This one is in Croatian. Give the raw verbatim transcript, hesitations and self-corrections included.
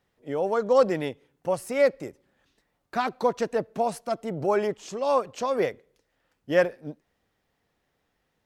i ovoj godini posjetiti kako ćete postati bolji čovjek. Jer